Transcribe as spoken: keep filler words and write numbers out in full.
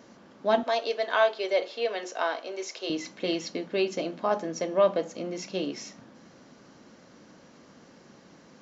One might even argue that humans are, in this case, placed with greater importance than robots in this case.